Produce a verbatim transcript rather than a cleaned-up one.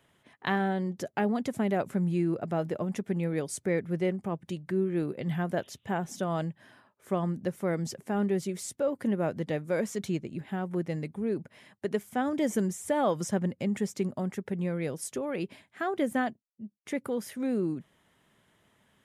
And I want to find out from you about the entrepreneurial spirit within Property Guru and how that's passed on from the firm's founders. You've spoken about the diversity that you have within the group, but the founders themselves have an interesting entrepreneurial story. How does that trickle through?